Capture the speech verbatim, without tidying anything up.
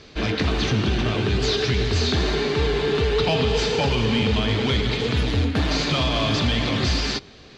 I cut through the crowded streets. Comets follow me in my wake. Stars make us